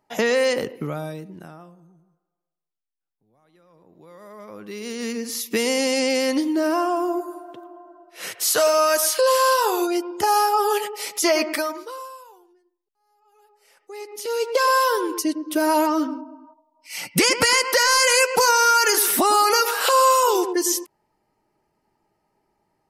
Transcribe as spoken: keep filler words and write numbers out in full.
head right now, while your world is spinning out. So slow it down, take a moment. We're too young to drown. Deep and dirty waters full of hope.